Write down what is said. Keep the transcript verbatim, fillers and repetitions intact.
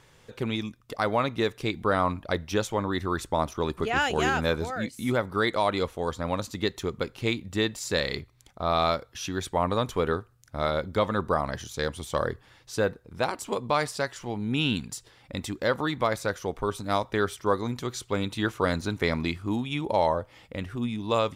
Can we, I want to give Kate Brown, I just want to read her response really quickly yeah, for yeah, you. Of this, course. You. You have great audio for us, and I want us to get to it. But Kate did say, uh, she responded on Twitter, uh, Governor Brown, I should say, I'm so sorry, said, that's what bisexual means. And to every bisexual person out there struggling to explain to your friends and family who you are and who you love,